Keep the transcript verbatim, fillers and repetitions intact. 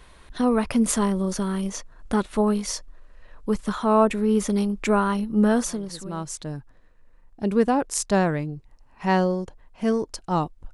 How reconcile those eyes, that voice, with the hard reasoning, dry, merciless his master, and without stirring, held hilt up